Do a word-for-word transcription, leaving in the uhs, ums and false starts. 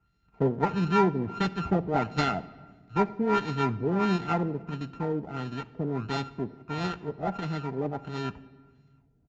So what you do is you set this up like that. This here is a brand new item that can be carried on the upcoming Black Street Square. It also has a level three